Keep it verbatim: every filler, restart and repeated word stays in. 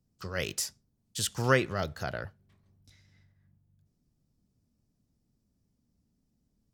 great. Just great rug cutter.